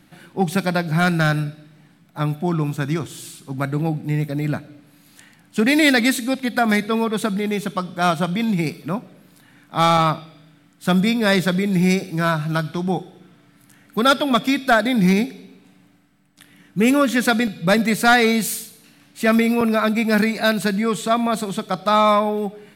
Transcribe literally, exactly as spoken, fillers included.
ug sa kadaghanan ang pulong sa Dios ug madungog nini kanila. So dinhi nagisgot kita mahitungod usab nini sa pag uh, sa binhi, no? Ah uh, sambingay sa binhi nga nagtubo. Kung atong makita dinhi, mingon siya sa twenty-six, siya mingon nga ang gingarian sa Dios sama sa usa ka tawo